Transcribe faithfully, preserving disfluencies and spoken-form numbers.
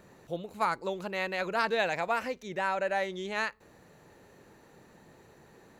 ผมฝากลงคะแนนใน Agoda ด้วยแหละครับว่าให้กี่ดาวใดๆอย่างงี้ฮะ